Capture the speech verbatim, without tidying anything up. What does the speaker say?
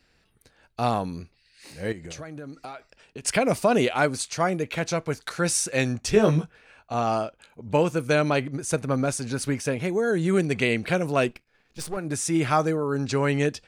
Um, there you go. Trying to, uh, it's kind of funny. I was trying to catch up with Chris and Tim. Uh, both of them, I sent them a message this week saying, hey, where are you in the game? Kind of like just wanting to see how they were enjoying it.